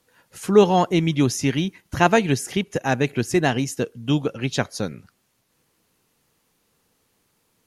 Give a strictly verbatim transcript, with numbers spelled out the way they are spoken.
Florent Emilio Siri travaille le script avec le scénariste Doug Richardson.